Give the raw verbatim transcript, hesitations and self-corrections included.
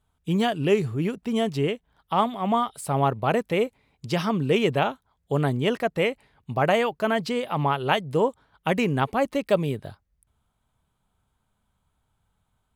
ᱤᱧᱟᱹᱜ ᱞᱟᱹᱭ ᱦᱩᱭᱩᱜ ᱛᱤᱧᱟᱹ ᱡᱮ ᱟᱢ ᱟᱢᱟᱜ ᱥᱟᱣᱟᱨ ᱵᱟᱨᱮᱛᱮ ᱡᱟᱦᱟᱸᱢ ᱞᱟᱹᱭ ᱮᱫᱟ ᱚᱱᱟ ᱧᱮᱞ ᱠᱟᱛᱮ ᱵᱟᱰᱟᱭᱚᱜ ᱠᱟᱱᱟ ᱡᱮ ᱟᱢᱟᱜ ᱞᱟᱡᱽ ᱫᱚ ᱟᱹᱰᱤ ᱱᱟᱯᱟᱭ ᱛᱮᱭ ᱠᱟᱹᱢᱤ ᱮᱫᱟ ᱾